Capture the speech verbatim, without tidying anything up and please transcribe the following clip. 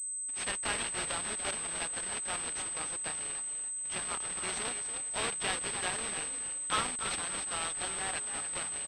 سرکاری گوداموں پر حملہ کرنے کا منصوبہ ہوتا ہے، جہاں انگریزوں اور جاگیرداروں نے عام کسانوں کا غلہ رکھا ہوا ہے۔